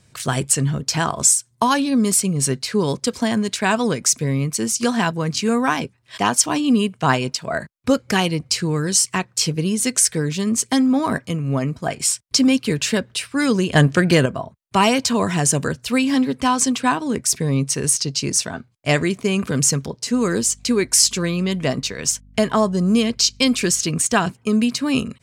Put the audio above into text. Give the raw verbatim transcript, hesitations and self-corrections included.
flights and hotels. All you're missing is a tool to plan the travel experiences you'll have once you arrive. That's why you need Viator. Book guided tours, activities, excursions, and more in one place to make your trip truly unforgettable. Viator has over three hundred thousand travel experiences to choose from. Everything from simple tours to extreme adventures and all the niche, interesting stuff in between.